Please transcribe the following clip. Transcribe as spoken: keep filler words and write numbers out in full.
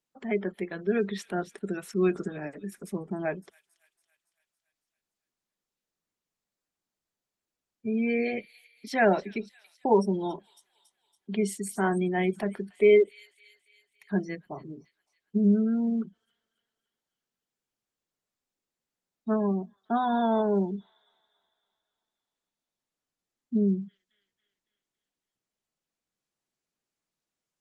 耐えたっていうか、努力したってことがすごいことじゃないですか、そう考えると。ええ、じゃあ、結構その、技師さんになりたくて感じですか？うん。うーん。うん。ああ。うん。